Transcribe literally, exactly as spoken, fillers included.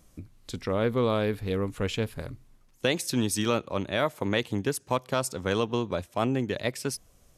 to Drive Alive here on Fresh F M. Thanks to New Zealand On Air for making this podcast available by funding the access